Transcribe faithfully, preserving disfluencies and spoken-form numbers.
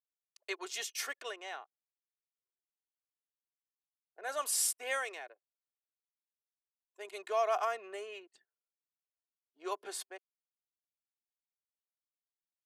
it was just trickling out. And as I'm staring at it, thinking, God, I need your perspective.